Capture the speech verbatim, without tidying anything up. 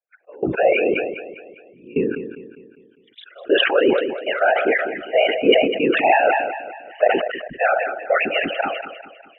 obey you. So this way, right here, and you have faith, now, or against